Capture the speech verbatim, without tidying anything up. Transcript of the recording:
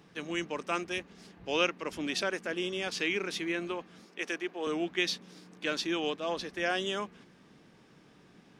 Es muy importante poder profundizar esta línea, seguir recibiendo este tipo de buques que han sido votados este año.